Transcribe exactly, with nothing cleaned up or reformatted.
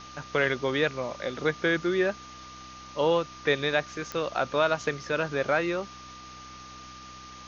por el gobierno el resto de tu vida, o tener acceso a todas las emisoras de radio